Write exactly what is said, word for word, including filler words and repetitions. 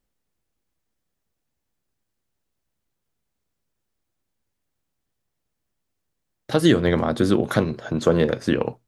他是有那个嘛，就是我看很专业的，是有